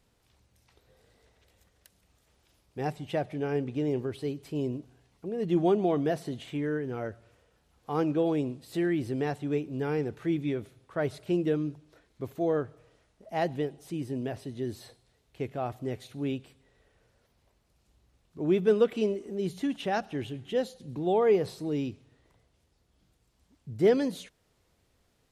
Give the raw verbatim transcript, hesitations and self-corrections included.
Matthew chapter nine, beginning in verse eighteen. I'm going to do one more message here in our ongoing series in Matthew eight and nine, a preview of Christ's kingdom before Advent season messages kick off next week. But we've been looking in these two chapters of just gloriously demonstrating